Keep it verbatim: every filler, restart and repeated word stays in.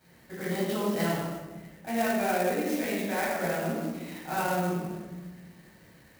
Credentials now. I have a really strange background. Um,